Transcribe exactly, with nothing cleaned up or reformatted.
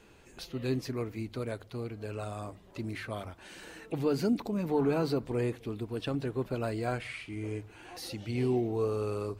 studenților viitori actori de la Timișoara. Văzând cum evoluează proiectul, după ce am trecut pe la Iași, Sibiu,